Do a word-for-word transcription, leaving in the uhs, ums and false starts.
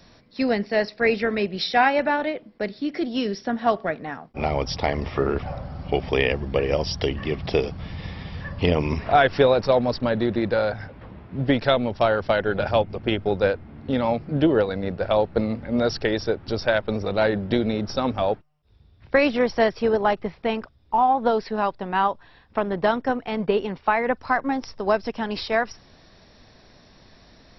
Hewen says Frazier may be shy about it, but he could use some help right now. Now it's time for hopefully everybody else to give to him. I feel it's almost my duty to become a firefighter to help the people that, you know, do really need the help, and in this case it just happens that I do need some help. Frazier says he would like to thank all those who helped him out, from the Duncombe and Dayton Fire Departments, the Webster County Sheriff's